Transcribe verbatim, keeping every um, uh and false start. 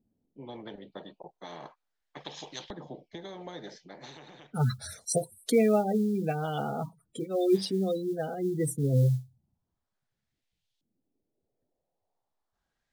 飲んでみたりとか、あと、やっぱりホッケがうまいですね。あ、ホッケはいいなぁ。ホッケが美味しいのいいなぁ。いいですね。